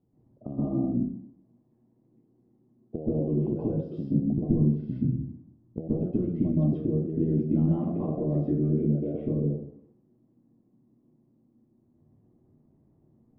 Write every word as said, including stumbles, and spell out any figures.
um, all those clips and quotes and all thirteen months worth. There's the non-paparazzi version of that photo.